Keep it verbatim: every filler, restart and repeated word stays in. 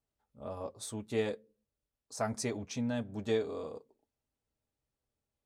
sú tie sankcie účinné? Bude